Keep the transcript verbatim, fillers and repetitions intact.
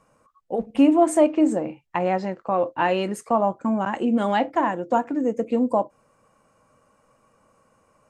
O que você quiser. Aí a gente, colo- aí eles colocam lá e não é caro. Tu acredita que um copo